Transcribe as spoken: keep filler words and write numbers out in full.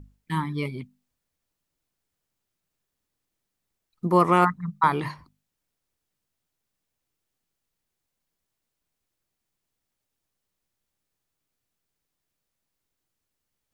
Ah, ya, ya. Borraba las malas.